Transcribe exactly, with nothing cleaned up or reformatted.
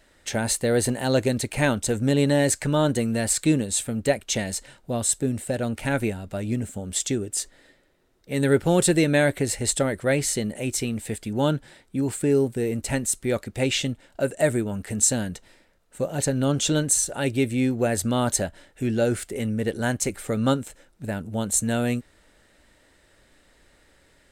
Trust there is an elegant account of millionaires commanding their schooners from deck chairs while spoon-fed on caviar by uniformed stewards. In the report of the America's Historic Race in eighteen fifty-one, you will feel the intense preoccupation of everyone concerned. For utter nonchalance, I give you Wes Marter, who loafed in mid-Atlantic for a month without once knowing